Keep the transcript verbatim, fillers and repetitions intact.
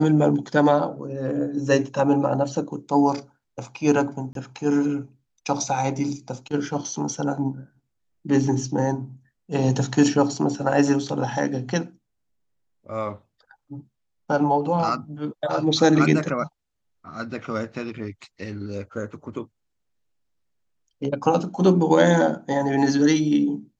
تتعامل مع المجتمع وإزاي تتعامل مع نفسك وتطور تفكيرك من تفكير شخص عادي لتفكير شخص مثلا بيزنس مان، آه، تفكير شخص مثلا عايز يوصل لحاجة كده. اه فالموضوع عن- بيبقى مسلي عندك جدا. هوا- عندك هوايات تاني غير الك- ال- قراءة الكتب؟ هي قراءة الكتب هواية يعني بالنسبة لي